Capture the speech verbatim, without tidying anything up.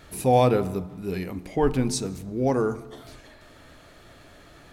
thought of the, the importance of water